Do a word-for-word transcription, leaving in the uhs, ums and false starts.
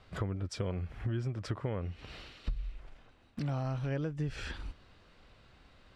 Kombination. Wie sind dazu gekommen? Ja, relativ